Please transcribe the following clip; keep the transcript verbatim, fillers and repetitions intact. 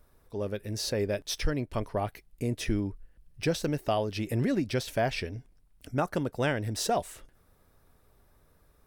of it and say that it's turning punk rock into just a mythology and really just fashion. Malcolm McLaren himself